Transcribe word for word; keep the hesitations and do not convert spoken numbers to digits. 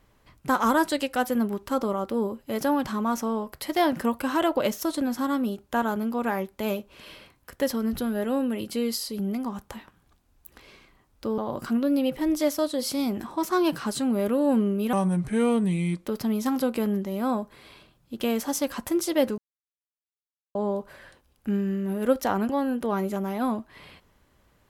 나 알아주기까지는 못하더라도 애정을 담아서 최대한 그렇게 하려고 애써주는 사람이 있다라는 거를 알 때 그때 저는 좀 외로움을 잊을 수 있는 것 같아요. 또 강도님이 편지에 써주신 허상의 가중 외로움이라는 표현이 또 참 인상적이었는데요. 이게 사실 같은 집에 누구 어, 음, 외롭지 않은 건 또 아니잖아요.